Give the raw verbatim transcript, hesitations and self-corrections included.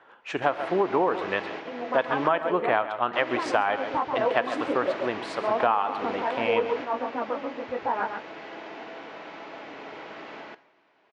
should have four doors in it, that he might look out on every side and catch the first glimpse of the gods when they came.